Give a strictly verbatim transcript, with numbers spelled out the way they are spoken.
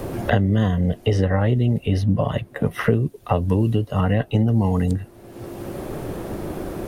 A man is riding his bike through a wooded area in the morning.